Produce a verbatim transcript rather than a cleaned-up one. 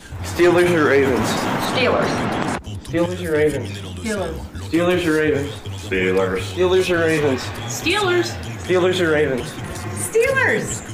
Steelers or Ravens? Steelers. Steelers or Ravens? Steelers. Steelers or Ravens? Steelers. Steelers or Ravens? Steelers. Steelers or Ravens? Steelers.